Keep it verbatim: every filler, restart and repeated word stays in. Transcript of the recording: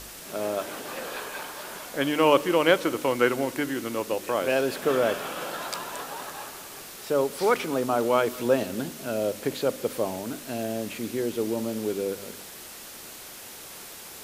Uh, and you know, if you don't answer the phone, they won't give you the Nobel Prize. That is correct. So fortunately, my wife, Lynn, uh, picks up the phone, and she hears a woman with a